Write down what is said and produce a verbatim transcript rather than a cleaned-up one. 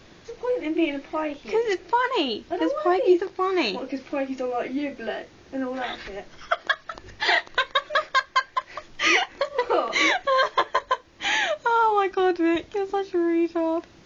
What's the point in being a pikey? Because it's funny. Because pikeys are funny. What, because pikeys don't like you, blood, and all that shit? What? Oh my god, Vic, you're such a retard.